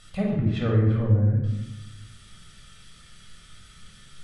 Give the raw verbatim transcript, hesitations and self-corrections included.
Can you be serious for a minute?